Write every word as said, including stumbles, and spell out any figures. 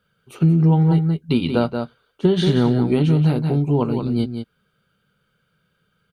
村庄内里的真实人物原生态工作了一年。